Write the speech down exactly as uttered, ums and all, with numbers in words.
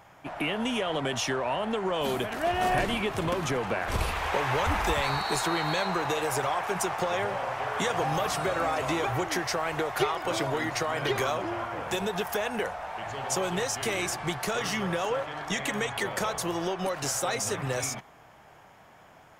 In the elements, you're on the road. How do you get the mojo back? Well, one thing is to remember that as an offensive player, you have a much better idea of what you're trying to accomplish and where you're trying to go than the defender. So in this case, because you know it, you can make your cuts with a little more decisiveness.